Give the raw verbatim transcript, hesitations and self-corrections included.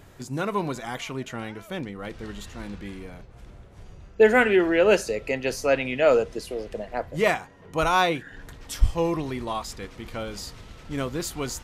Because none of them was actually trying to offend me, right? They were just trying to be... Uh... They're trying to be realistic and just letting you know that this wasn't going to happen. Yeah, but I totally lost it because, you know, this was